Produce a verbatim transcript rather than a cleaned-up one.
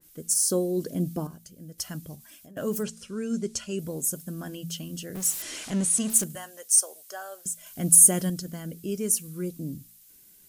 that sold and bought in the temple, and overthrew the tables of the money changers, and the seats of them that sold doves, and said unto them, It is written,